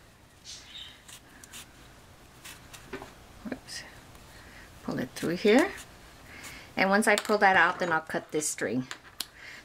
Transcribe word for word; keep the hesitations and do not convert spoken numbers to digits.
Oops. Pull it through here. And once I pull that out, then I'll cut this string.